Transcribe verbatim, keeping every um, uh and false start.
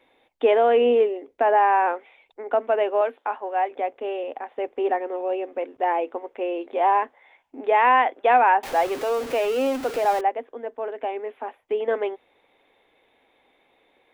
Quiero ir para un campo de golf a jugar ya que hace pila que no voy en verdad y como que ya, ya, ya basta. Yo tengo que ir porque la verdad que es un deporte que a mí me fascina, me